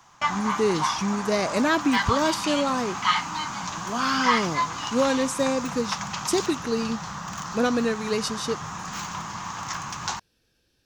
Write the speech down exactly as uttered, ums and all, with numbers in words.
you this, you that. And I be blushing like, wow. You understand? Because typically, when I'm in a relationship,